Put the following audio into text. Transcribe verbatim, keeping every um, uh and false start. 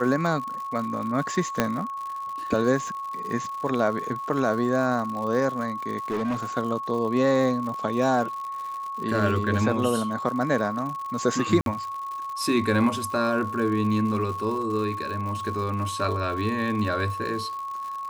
problema cuando no existe, ¿no? Tal vez es por la, vi- es por la vida moderna en que queremos hacerlo todo bien, no fallar Claro, y hacerlo de la queremos... mejor manera, ¿no? Nos Mm. exigimos. Sí, queremos estar previniéndolo todo y queremos que todo nos salga bien y a veces